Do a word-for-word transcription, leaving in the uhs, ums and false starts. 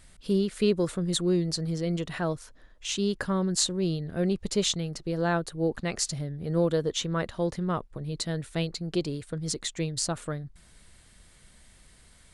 He, feeble from his wounds and his injured health, she, calm and serene, only petitioning to be allowed to walk next to him in order that she might hold him up when he turned faint and giddy from his extreme suffering.